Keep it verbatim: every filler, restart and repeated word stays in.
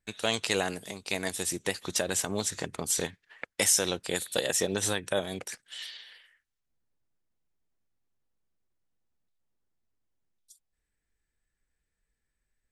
en que la, en que necesite escuchar esa música, entonces eso es lo que estoy haciendo exactamente.